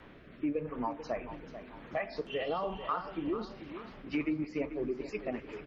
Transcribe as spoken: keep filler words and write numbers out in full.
even from outside. Right? So they allow us to use J D B C and O D B C connectivity.